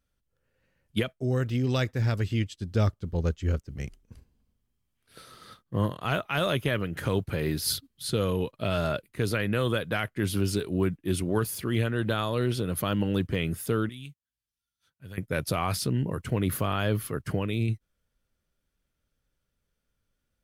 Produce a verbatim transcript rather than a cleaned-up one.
Yep. Or do you like to have a huge deductible that you have to meet? Well, I, I like having co-pays. So, uh, cause I know that doctor's visit would is worth three hundred dollars. And if I'm only paying thirty, I think that's awesome. Or twenty-five or twenty.